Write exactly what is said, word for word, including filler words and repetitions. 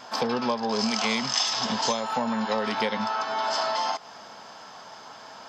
third level in the game, and platforming already getting